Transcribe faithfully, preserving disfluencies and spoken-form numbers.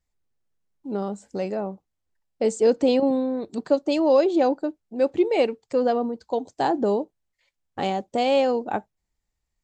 Nossa, legal. Esse, eu tenho um. O que eu tenho hoje é o que eu- meu primeiro, porque eu usava muito computador. Aí até eu